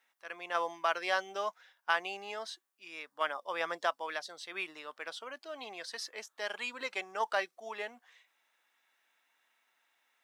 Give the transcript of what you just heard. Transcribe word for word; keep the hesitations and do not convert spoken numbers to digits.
termina bombardeando a niños y, bueno, obviamente a población civil, digo, pero sobre todo niños. Es, es terrible que no calculen